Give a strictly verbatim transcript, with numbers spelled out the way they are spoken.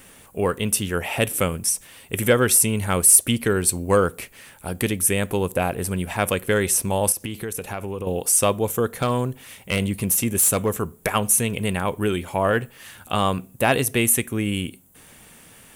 or into your headphones. If you've ever seen how speakers work, a good example of that is when you have like very small speakers that have a little subwoofer cone and you can see the subwoofer bouncing in and out really hard. Um, that is basically